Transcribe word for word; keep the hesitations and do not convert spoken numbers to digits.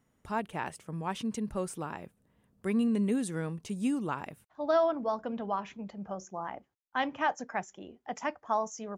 podcast from Washington Post Live, bringing the newsroom to you live. Hello and welcome to Washington Post Live. I'm Kat Zakreski, a tech policy reporter